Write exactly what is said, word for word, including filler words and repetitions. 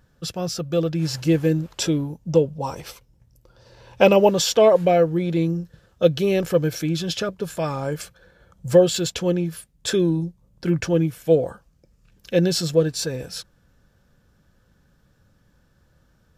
responsibilities given to the wife. And I want to start by reading again from Ephesians chapter five, verses twenty-two through twenty-four. And this is what it says.